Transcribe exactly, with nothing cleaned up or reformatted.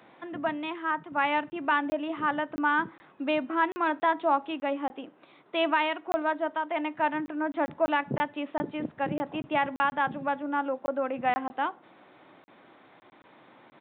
બંને હાથ વાયરથી બાંધેલી હાલતમાં બેભાન મળતા ચોંકી ગઈ હતી. તે વાયર ખોલવા જતાં તેને કરંટનો ઝટકો લાગતા ચીસાચીસ કરી હતી. ત્યારબાદ આજુબાજુના લોકો દોડી ગયા હતા.